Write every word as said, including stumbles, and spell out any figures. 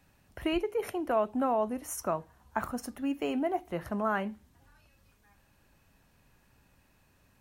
Pryd ydych chi'n dod nôl i'r ysgol, achos dydw i ddim yn edrych ymlaen?